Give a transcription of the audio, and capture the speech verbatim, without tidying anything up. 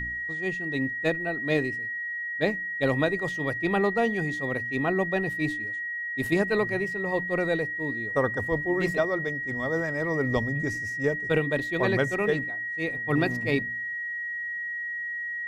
Association de Internal Medicine. ¿Ves? Que los médicos subestiman los daños y sobreestiman los beneficios. Y fíjate lo que dicen los autores del estudio. Pero que fue publicado Dice, el veintinueve de enero del dos mil diecisiete. Pero en versión electrónica, sí, por Medscape. Mm.